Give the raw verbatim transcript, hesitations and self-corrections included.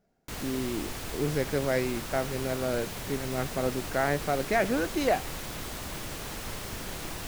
E o Zeca vai tá vendo ela tirando as malas do carro e fala, que ajuda, tia?